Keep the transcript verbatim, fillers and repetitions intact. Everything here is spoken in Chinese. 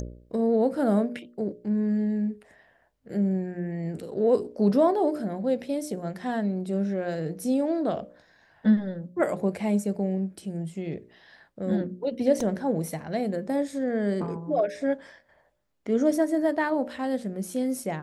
呃，我可能偏我嗯嗯，我古装的我可能会偏喜欢看就是金庸的，嗯偶尔会看一些宫廷剧。嗯，我嗯，也比较喜欢看武侠类的，但是如果哦，是比如说像现在大陆拍的什么仙侠。